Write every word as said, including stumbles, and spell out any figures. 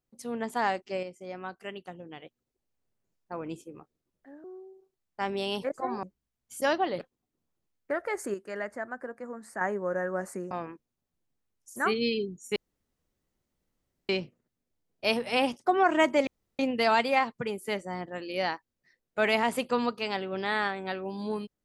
Es una saga que se llama Crónicas Lunares. Está buenísima. También es ¿Ese? como... ¿Sabes cuál es? Creo que sí, que la chama creo que es un cyborg o algo así. Um, ¿No? sí, sí, sí. Es, es como retelling de varias princesas en realidad. Pero es así como que en alguna, en algún mundo